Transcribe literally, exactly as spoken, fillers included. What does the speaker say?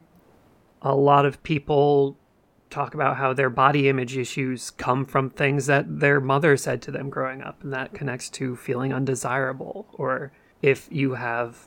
A lot of people talk about how their body image issues come from things that their mother said to them growing up, and that connects to feeling undesirable. Or if you have